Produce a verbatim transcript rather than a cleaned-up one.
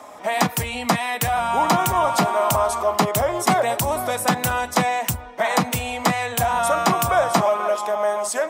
Es primero. Una noche nada más con mi baby. Si te gusta esa noche, ven dímelo. Son tus besos los que me encienden.